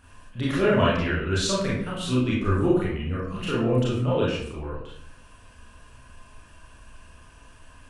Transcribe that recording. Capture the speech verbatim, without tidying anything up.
Declare, my dear, there is something absolutely provoking in your utter want of knowledge of the world.